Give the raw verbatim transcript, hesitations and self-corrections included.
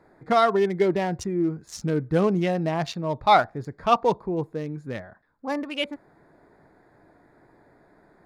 The car, we're going to go down to Snowdonia National Park. There's a couple cool things there. When do we get to